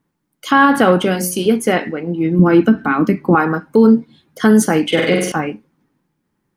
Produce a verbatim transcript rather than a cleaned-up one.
它就像是一隻永遠餵不飽的怪物般吞噬著一切